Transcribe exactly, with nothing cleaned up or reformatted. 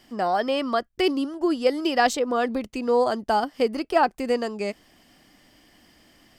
ನಾನೇ ಮತ್ತೆ ನಿಮ್ಗೂ ಎಲ್ಲ್ ನಿರಾಶೆ ಮಾಡ್ಬಿಡ್ತೀನೋ ಅಂತ ಹೆದ್ರಿಕೆ ಆಗ್ತಿದೆ ನಂಗೆ.